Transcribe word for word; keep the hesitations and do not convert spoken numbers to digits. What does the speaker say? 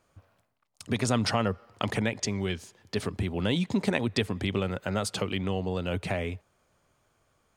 because I'm trying to, I'm connecting with different people. Now, you can connect with different people, and, and that's totally normal and okay.